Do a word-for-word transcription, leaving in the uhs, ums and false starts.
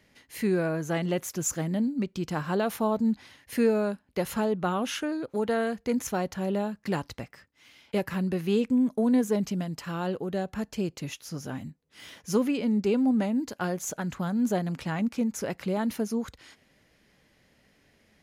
Für sein letztes Rennen mit Dieter Hallervorden, für Der Fall Barschel oder den Zweiteiler Gladbeck. Er kann bewegen, ohne sentimental oder pathetisch zu sein. So wie in dem Moment, als Antoine seinem Kleinkind zu erklären versucht,